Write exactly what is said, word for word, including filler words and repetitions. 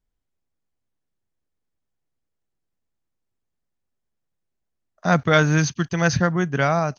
Ah, por- às vezes por ter mais carboidrato,